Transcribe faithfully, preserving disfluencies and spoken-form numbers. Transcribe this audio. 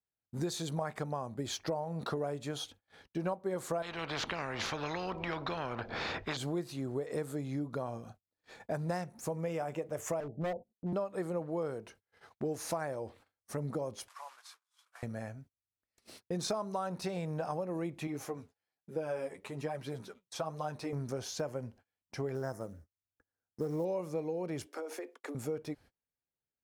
This is my command. Be strong, courageous. Do not be afraid or discouraged, for the Lord your God is with you wherever you go. And that, for me, I get the phrase, not, not even a word will fail from God's promises. Amen. In Psalm nineteen, I want to read to you from the King James, in Psalm nineteen, verse seven to eleven. The law of the Lord is perfect, converting